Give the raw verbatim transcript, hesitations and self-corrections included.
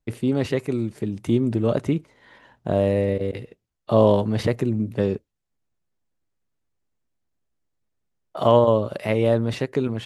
في مشاكل في التيم دلوقتي. اه آه، مشاكل ب... اه هي المشاكل